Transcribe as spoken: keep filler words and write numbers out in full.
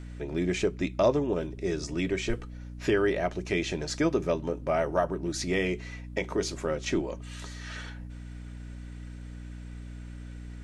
leadership. The other one is Leadership, Theory, Application, and Skill Development by Robert Lucier and Christopher Achua.